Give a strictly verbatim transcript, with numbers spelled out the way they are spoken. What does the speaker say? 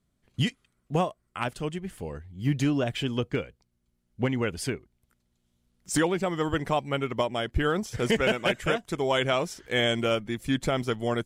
You well, I've told you before, you do actually look good when you wear the suit. It's the only time I've ever been complimented about my appearance has been at my trip to the White House, and uh, the few times I've worn it